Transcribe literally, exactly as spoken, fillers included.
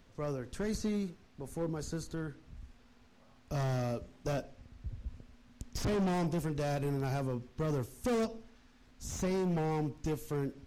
brother Tracy before my sister. Uh, that same mom, different dad, and then I have a brother Philip, same mom, different